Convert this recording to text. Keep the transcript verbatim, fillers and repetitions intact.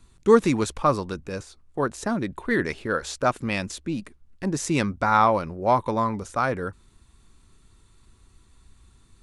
Dorothy was puzzled at this, for it sounded queer to hear a stuffed man speak, and to see him bow and walk along beside her.